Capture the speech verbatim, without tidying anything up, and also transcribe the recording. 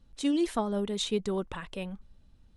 Julie followed as she adored packing.